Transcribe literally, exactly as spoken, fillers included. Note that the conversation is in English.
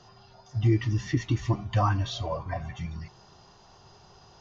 Due to the fifty-foot dinosaur ravaging the